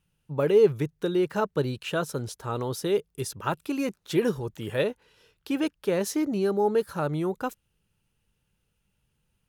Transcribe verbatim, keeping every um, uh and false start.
बड़े वित्त लेखा परीक्षा संस्थानों से इस बात के लिए चिढ़ होती है कि वे कैसे नियमों में खामियों का